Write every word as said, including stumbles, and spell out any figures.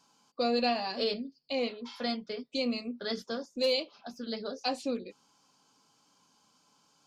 cuadrada en el frente tienen restos de azulejos azules.